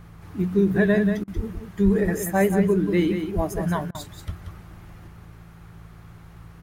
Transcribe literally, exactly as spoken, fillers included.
equivalent to a sizable lake was announced.